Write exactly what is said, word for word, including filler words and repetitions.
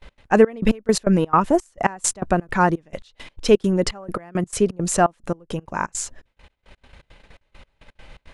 "Are there any papers from the office?" asked Stepan Arkadyevitch, taking the telegram and seating himself at the looking-glass.